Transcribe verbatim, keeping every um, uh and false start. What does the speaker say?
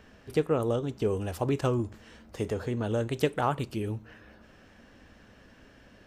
chức rất là lớn ở trường là phó bí thư. Thì từ khi mà lên cái chức đó thì kiểu